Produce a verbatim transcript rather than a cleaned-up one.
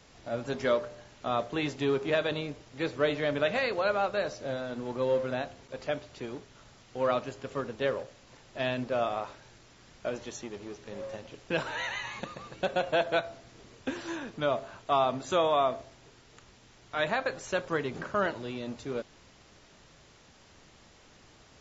Uh, that's a joke. Uh, please do. If you have any, just raise your hand and be like, hey, what about this? And we'll go over that. Attempt to. Or I'll just defer to Daryl. And uh, I was just seeing if he was paying attention. No. Um, so uh, I have it separated currently into a